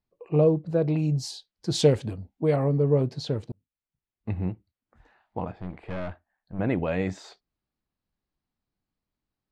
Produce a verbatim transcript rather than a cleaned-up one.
lope that leads to serfdom. We are on the road to serfdom. Mm-hmm. Well, I think uh, in many ways,